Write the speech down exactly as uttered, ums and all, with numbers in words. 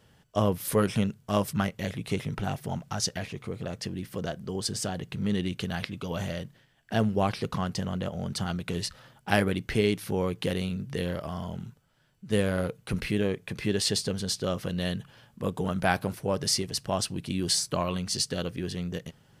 a version of my education platform as an extracurricular activity for that those inside the community can actually go ahead and watch the content on their own time, because I already paid for getting their um their computer computer systems and stuff, and then we're going back and forth to see if it's possible we can use Starlinks instead of using the